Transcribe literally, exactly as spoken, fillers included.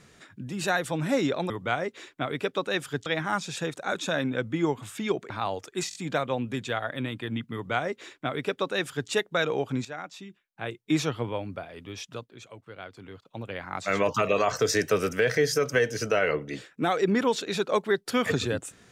Die zei van, hé, hey, ander bij. Nou, ik heb dat even getraind. Hazes heeft uit zijn uh, biografie opgehaald. Is hij daar dan dit jaar in één keer niet meer bij? Nou, ik heb dat even gecheckt bij de organisatie. Hij is er gewoon bij. Dus dat is ook weer uit de lucht. André Hazes. En wat daar dan achter zit dat het weg is, dat weten ze daar ook niet. Nou, inmiddels is het ook weer teruggezet.